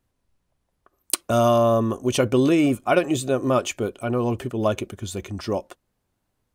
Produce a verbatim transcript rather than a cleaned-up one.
um, which I believe, I don't use it that much, but I know a lot of people like it because they can drop